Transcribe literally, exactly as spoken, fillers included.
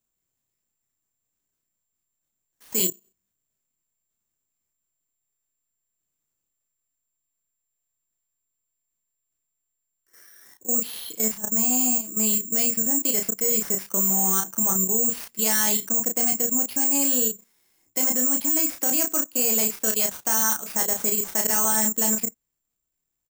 Sí. Uy, esa me me me hizo sentir eso que dices, como a como angustia, y como que te metes mucho en el te metes mucho en la historia, porque la historia está o sea, la serie está grabada en plano